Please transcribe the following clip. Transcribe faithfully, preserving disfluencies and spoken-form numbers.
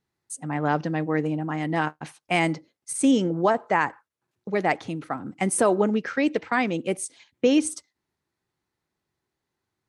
Am I loved? Am I worthy? And am I enough? And seeing what that, where that came from. And so when we create the priming, it's based